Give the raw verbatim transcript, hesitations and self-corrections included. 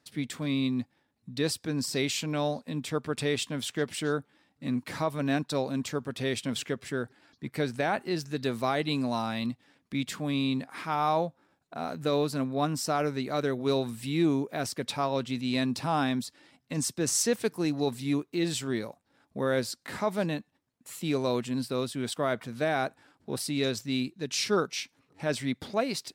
between dispensational interpretation of Scripture and covenantal interpretation of Scripture, because that is the dividing line between how uh, those on one side or the other will view eschatology, the end times, and specifically will view Israel, whereas covenant theologians, those who ascribe to that, will see as the, the church has replaced